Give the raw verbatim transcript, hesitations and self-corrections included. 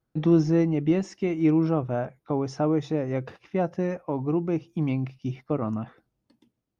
Meduzy niebieskie i różowe kołysały się jak kwiaty o grubych i miękkich koronach.